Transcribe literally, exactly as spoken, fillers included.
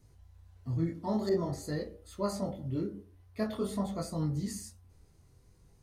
Rue André Mancet, soixante-deux, quatre cent soixante-dix